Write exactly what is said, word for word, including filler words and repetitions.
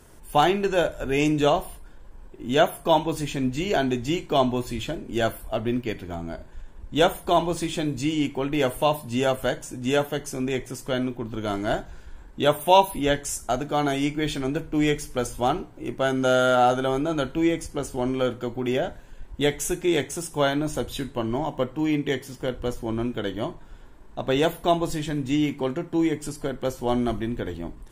Find the range of F composition G and G composition F அப்படின்னு கேட்டிருக்காங்க. F composition G equal to F of G of X. G of X வந்து X square னு கொடுத்திருக்காங்க. F of X அதுக்கான equation வந்து two x plus one. இப்போ இந்த அதுல வந்து அந்த two x plus one ல இருக்கக்கூடிய x க்கு x square னு சப்ஸ்டிட்யூட் பண்ணோம். அப்ப two into x square plus one னு கிடைக்கும். அப்ப F composition G equal to two x square plus one அப்படின்னு கிடைக்கும்.